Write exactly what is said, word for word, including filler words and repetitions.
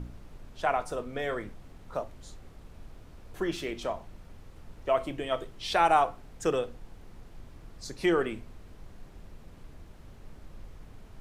Shout out to the married couples. Appreciate y'all. Y'all keep doing y'all thing. Shout out to the security